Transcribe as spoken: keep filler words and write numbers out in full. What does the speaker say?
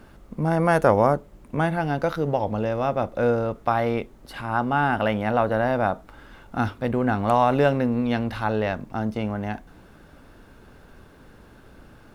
ไม่ไม่แต่ว่าไม่ทางนั้นก็คือบอกมาเลยว่าแบบเออไปช้ามากอะไรเงี้ยเราจะได้แบบอ่ะไปดูหนังรอเรื่องนึงยังทันเลยเอาจริงวันเนี้ย